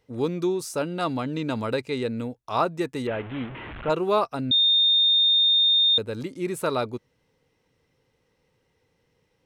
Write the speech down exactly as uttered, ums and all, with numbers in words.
ಒಂದು ಸಣ್ಣ ಮಣ್ಣಿನ ಮಡಕೆಯನ್ನು ಆದ್ಯತೆಯಾಗಿ ಕರ್ವಾ ಅನ್ನುವ ದಲ್ಲಿ ಇರಿಸಲಾಗುತ್ತದೆ.